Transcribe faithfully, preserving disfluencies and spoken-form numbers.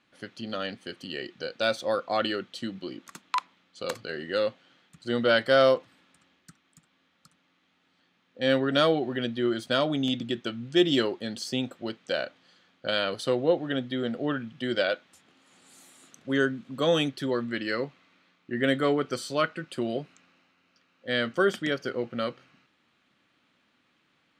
fifty-nine fifty-eight. That that's our audio to bleep. So there you go. Zoom back out. And we're now what we're going to do is now we need to get the video in sync with that. Uh, so what we're going to do in order to do that, we are going to our video. You're going to go with the selector tool. And first we have to open up